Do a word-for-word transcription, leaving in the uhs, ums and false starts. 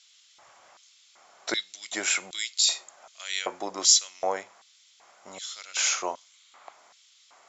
Ты будешь быть, а я буду самой. Нехорошо.